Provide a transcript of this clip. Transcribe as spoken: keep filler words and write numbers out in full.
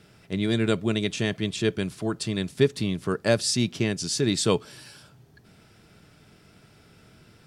and you ended up winning a championship in fourteen and fifteen for F C Kansas City. So